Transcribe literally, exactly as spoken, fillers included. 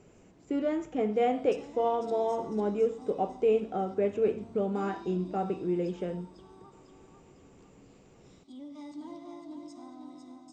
students can then take four more modules to obtain a graduate diploma in public relations